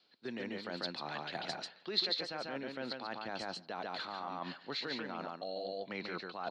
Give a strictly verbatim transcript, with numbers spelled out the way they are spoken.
The No New Friends Podcast. Please check us out at no new friends podcast dot com. We're streaming on all major platforms.